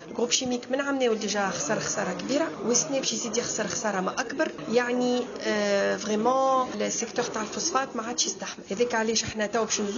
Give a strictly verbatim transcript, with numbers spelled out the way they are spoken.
جروب شيميك من عام ناول ديجا خسر خساره كبيره وسنه باش يزيد يخسر خساره ما اكبر يعني فريمون السيكتور تاع الفوسفات ما عادش يستحمل. هذاك علاش احنا تو باش